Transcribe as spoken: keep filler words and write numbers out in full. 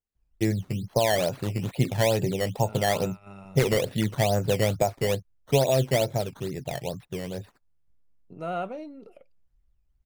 doing some fire, so you can just keep hiding and then popping out and hitting it a few times, then going back in. So I, I kind of treated that one, to be honest. No, I mean,